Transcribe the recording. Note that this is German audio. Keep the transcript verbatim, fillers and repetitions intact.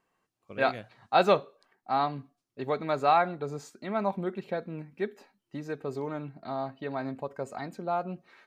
Ja, Kollege. also, ähm, ich wollte nur mal sagen, dass es immer noch Möglichkeiten gibt, diese Personen, äh, hier mal in den Podcast einzuladen.